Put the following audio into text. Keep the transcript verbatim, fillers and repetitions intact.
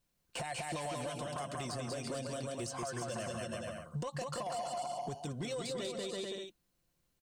Cash flow on rental properties in Lakeland is harder than ever. Book a call with the real estate